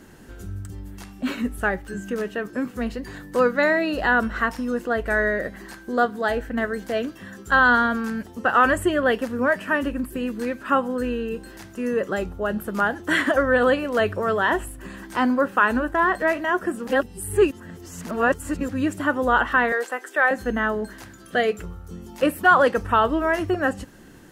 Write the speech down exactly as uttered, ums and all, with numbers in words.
Sorry if this is too much information, but we're very um, happy with like our love life and everything. Um, but honestly, like if we weren't trying to conceive, we would probably do it like once a month, really, like or less. And we're fine with that right now because we used to have a lot higher sex drives, but now like it's not like a problem or anything. That's just